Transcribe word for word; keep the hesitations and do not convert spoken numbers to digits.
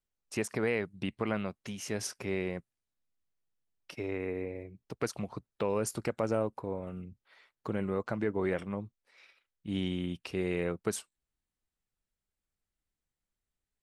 Si es que ve, vi por las noticias que, que pues como ju- todo esto que ha pasado con, con el nuevo cambio de gobierno y que pues